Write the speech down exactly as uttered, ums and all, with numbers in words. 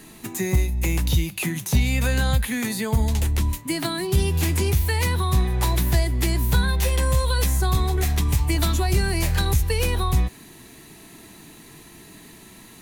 Et qui cultive l'inclusion. Des vins uniques et différents, en fait des vins qui nous ressemblent, des vins joyeux et inspirants.